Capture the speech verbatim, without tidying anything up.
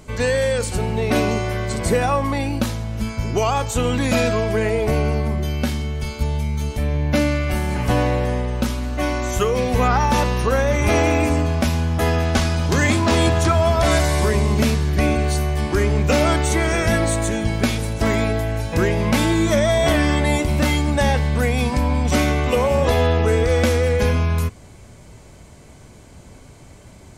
Destiny, so tell me, what's a little rain? So I pray, bring me joy, bring me peace, bring the chance to be free, bring me anything that brings you glory.